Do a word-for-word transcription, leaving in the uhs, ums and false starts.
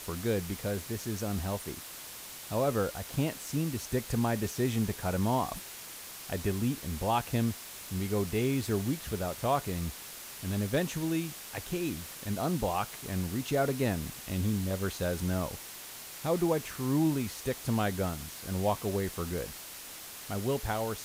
for good because this is unhealthy. However, I can't seem to stick to my decision to cut him off. I delete and block him, and we go days or weeks without talking, and then eventually I cave and unblock and reach out again, and he never says no. How do I truly stick to my guns and walk away for good? My willpower